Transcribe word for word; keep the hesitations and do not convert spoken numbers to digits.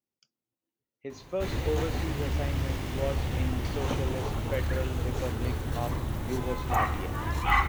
His first overseas assignment was in Socialist Federal Republic of Yugoslavia.